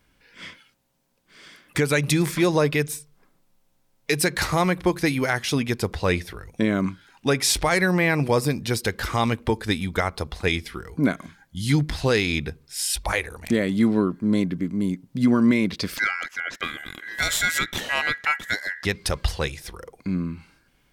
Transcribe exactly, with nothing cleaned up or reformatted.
Because I do feel like it's it's a comic book that you actually get to play through. Yeah. Like Spider-Man wasn't just a comic book that you got to play through. No. You played Spider-Man. Yeah, you were made to be me. You were made to feel like this. This is a comic book that you get to play through. Mm.